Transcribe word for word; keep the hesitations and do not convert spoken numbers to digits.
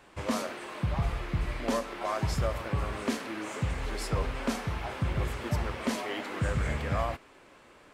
A lot of more upper body stuff than I normally do, just so, you know, if it gets me up in the cage or whatever, I get off.